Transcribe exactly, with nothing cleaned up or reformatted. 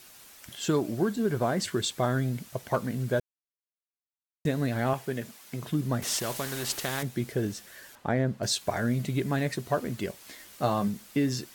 So, words of advice for aspiring apartment investors. Incidentally, I often include myself under this tag because I am aspiring to get my next apartment deal. Um, is